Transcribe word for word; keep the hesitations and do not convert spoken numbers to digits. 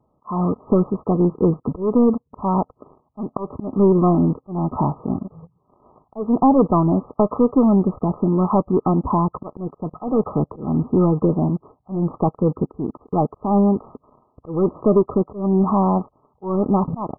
how social studies is debated, taught, and ultimately learned in our classrooms. As an added bonus, our curriculum discussion will help you unpack what makes up other curriculums you are given and instructed to teach, like science, the word study curriculum you have, or mathematics.